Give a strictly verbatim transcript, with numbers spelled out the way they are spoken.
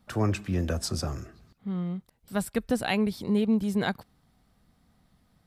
Faktoren spielen da zusammen. Hm. Was gibt es eigentlich neben diesen